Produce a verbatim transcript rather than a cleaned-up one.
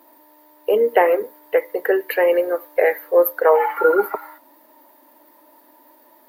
In time, technical training of Air Force ground crews